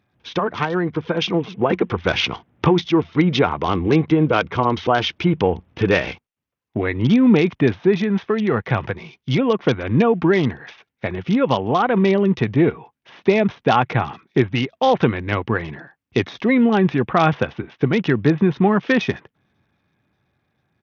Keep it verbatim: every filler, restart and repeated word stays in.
Start hiring professionals like a professional. Post your free job on linkedin dot com slash people today. When you make decisions for your company, you look for the no-brainers. And if you have a lot of mailing to do, Stamps dot com is the ultimate no-brainer. It streamlines your processes to make your business more efficient.